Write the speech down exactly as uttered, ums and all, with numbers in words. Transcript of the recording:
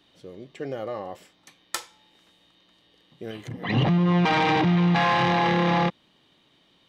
So let me turn that off. You know, you can